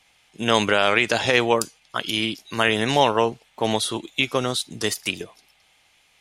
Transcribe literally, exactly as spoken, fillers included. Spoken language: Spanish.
Nombra a Rita Hayworth y Marilyn Monroe como sus íconos de estilo.